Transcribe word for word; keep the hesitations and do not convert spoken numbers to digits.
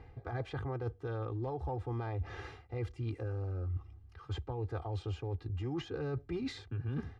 Hij heeft zeg maar dat uh, logo van mij heeft hij uh, gespoten als een soort juice uh, piece. Mm-hmm.